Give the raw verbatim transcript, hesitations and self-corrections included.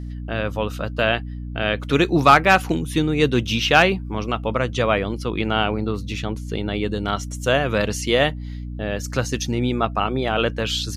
Wolf E T, który, uwaga, funkcjonuje do dzisiaj. Można pobrać działającą i na Windows dziesięć i na jedenastce wersję z klasycznymi mapami, ale też z